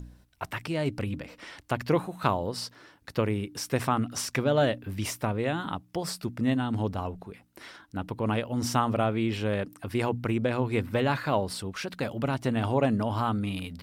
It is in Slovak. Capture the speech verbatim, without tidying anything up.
A taký aj príbeh. Tak trochu chaos, ktorý Stefan skvele vystavia a postupne nám ho dávkuje. Napokon aj on sám vraví, že v jeho príbehoch je veľa chaosu, všetko je obrátené hore nohami,